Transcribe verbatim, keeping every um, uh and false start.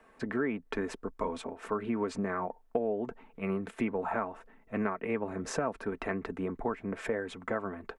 agreed to this proposal, for he was now old and in feeble health, and not able himself to attend to the important affairs of government.